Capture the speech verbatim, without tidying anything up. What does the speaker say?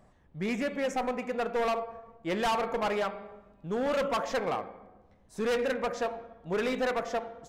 B J പിയെ സംബന്ധിക്കുന്നിടത്തോളം എല്ലാവർക്കും അറിയാം, നൂറ് പക്ഷങ്ങളാണ്. സുരേന്ദ്രൻ പക്ഷം, മുരളീധര പക്ഷം,